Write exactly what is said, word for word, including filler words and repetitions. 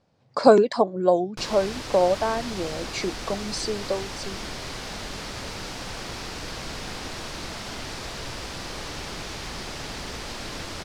佢同老徐嗰單嘢全公司都知